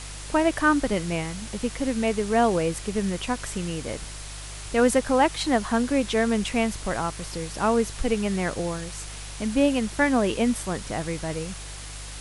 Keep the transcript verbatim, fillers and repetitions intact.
Quite a competent man, if he could have made the railways give him the trucks he needed. There was a collection of hungry German transport officers always putting in their oars, and being infernally insolent to everybody.